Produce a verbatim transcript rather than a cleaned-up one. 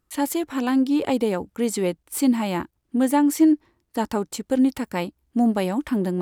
सासे फालांगि आयदायाव ग्रेजुवेट, सिन्हाया मोजांसिन जाथावथिफोरनि थाखाय मुम्बाइआव थांदोंमोन।